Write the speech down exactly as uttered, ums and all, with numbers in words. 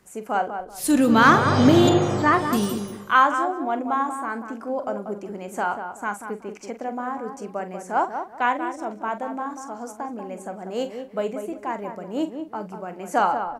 सिफल सुरुमा मेष राशि आज मनमा शान्तिको अनुभूति हुनेछ। सांस्कृतिक क्षेत्रमा रुचि बढ्नेछ। कार्य सम्पादनमा सहजता मिल्नेछ भने वैदेशिक कार्य पनि अघि बढ्नेछ।